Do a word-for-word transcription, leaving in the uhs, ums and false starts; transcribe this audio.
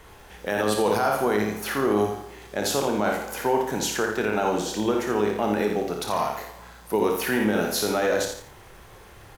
And I was about halfway through, and suddenly my throat constricted, and I was literally unable to talk for about three minutes. And I, I